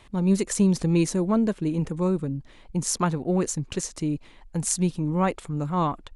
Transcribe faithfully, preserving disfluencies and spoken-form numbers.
My music seems to me so wonderfully interwoven, in spite of all its simplicity and speaking right from the heart.